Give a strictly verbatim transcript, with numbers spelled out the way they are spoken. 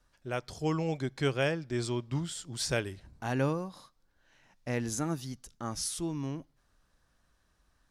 la trop longue querelle des eaux douces ou salées. Alors, elles invitent un saumon